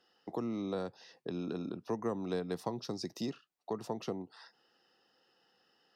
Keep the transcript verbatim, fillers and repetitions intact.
كل ال ال الprogram ل لfunctions كتير، كل function